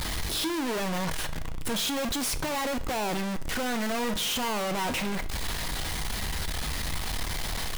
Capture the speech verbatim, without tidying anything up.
Curious enough, for she had just got out of bed and thrown an old shawl about her.